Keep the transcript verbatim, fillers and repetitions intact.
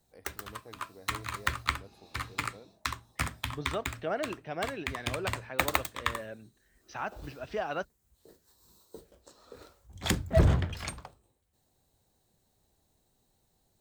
اهتماماتك بتبقى هي هي اهتماماتهم كده، فاهم؟ بالظبط. كمان ال... كمان ال... يعني اقول لك الحاجه برضك، آم، ساعات بيبقى فيها قعدات